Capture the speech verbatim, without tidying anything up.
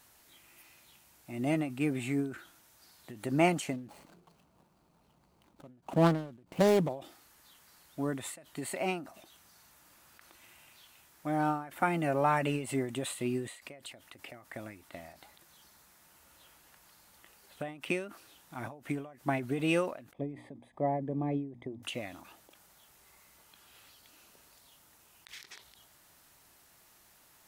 And then it gives you the dimensions from the corner of the table where to set this angle. Well, I find it a lot easier just to use SketchUp to calculate that. Thank you. I hope you liked my video, and please subscribe to my YouTube channel.